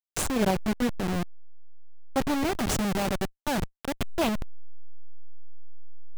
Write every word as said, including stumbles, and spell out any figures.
see what I can do for you. But he never seemed out of his mind.